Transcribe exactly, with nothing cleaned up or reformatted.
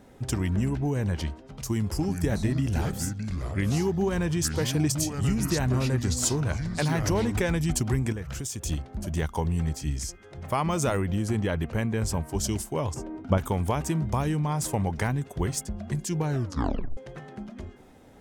to renewable energy to improve their daily lives. Renewable energy specialists use their knowledge in solar and hydraulic energy to bring electricity to their communities. Farmers are reducing their dependence on fossil fuels by converting biomass from organic waste into biofuel.